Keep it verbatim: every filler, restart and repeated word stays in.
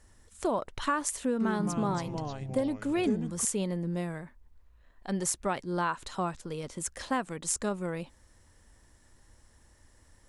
Thought passed through a man's mind, then a grin was seen in the mirror, and the sprite laughed heartily at his clever discovery.